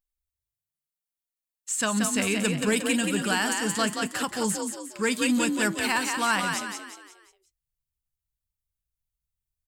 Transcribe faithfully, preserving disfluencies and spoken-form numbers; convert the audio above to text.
Some, Some say, say the breaking, breaking of the glass, glass is like, like the couples, couples breaking, breaking with their past lives. lives.